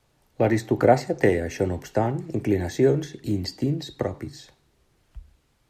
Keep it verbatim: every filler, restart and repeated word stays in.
L'aristocràcia té, això no obstant, inclinacions i instints propis.